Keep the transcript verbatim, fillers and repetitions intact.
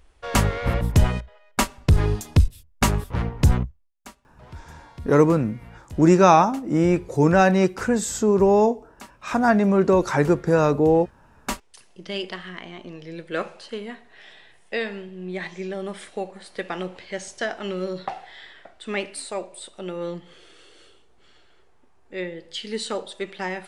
여러분, 우리가 이 고난이 클수록 하나님을 더 갈급해하고. I dag der har jeg en lille vlog til jer. Øhm, jeg har lige lavet noget frokost. Det er bare noget pasta og noget tomatsauce og noget øh, chilisauce, vi plejer